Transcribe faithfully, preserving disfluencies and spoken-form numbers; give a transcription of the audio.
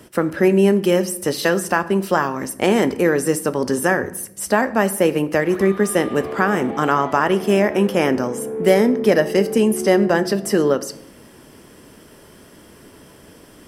From premium gifts to show-stopping flowers and irresistible desserts, start by saving thirty-three percent with Prime on all body care and candles. Then get a fifteen stem bunch of tulips